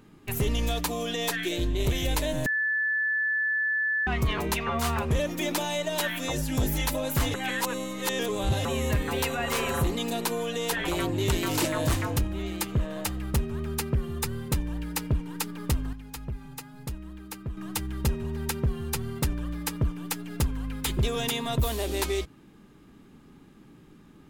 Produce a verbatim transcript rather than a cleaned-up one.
Sininga kule kene. We are meant. Baby, my love is Lucy for Sininga kule kene. Diwe ni makona baby.